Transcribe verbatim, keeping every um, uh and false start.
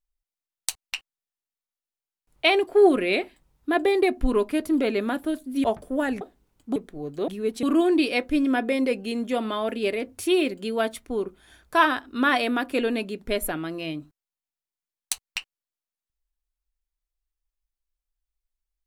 En kure ma bende pur oket mbele mathoth ji okwal puodho gi weche Burundi e piny ma bende gin joma oriere tir gi wach pur ka ma ema kelo negi pesa mang'eny.